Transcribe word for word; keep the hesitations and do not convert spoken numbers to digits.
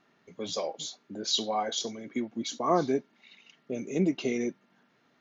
results. This is why so many people responded and indicated